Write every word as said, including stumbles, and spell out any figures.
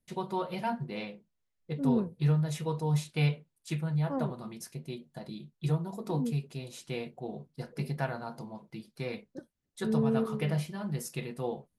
仕事を選んで、えっと、うん、いろんな仕事をして、自分に合ったはい。ものを見つけていったり、いろんなことをうん。経験して、こう、やっていけたらなと思っていて、ちょっとまだ駆け出うーん。しなんですけれど、